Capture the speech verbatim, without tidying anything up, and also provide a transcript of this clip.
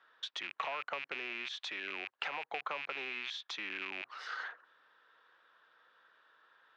to car companies, to chemical companies, to